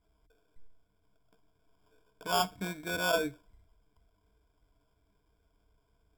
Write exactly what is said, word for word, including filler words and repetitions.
Как играть?